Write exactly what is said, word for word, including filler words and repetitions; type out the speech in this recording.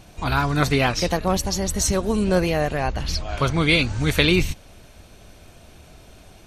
Hola, buenos días. ¿Qué tal? ¿Cómo estás en este segundo día de regatas? Pues muy bien, muy feliz.